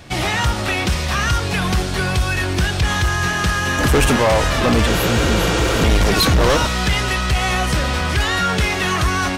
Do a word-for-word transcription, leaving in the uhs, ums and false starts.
First of all, let me just me this color.